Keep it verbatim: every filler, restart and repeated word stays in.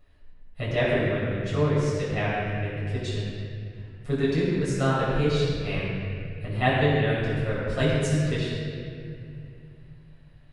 And everyone rejoiced at having him in the kitchen. For the Duke was not a patient man, and had been known to throw plates and dishes.